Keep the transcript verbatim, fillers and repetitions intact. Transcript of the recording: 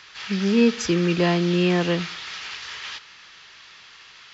дети миллионеры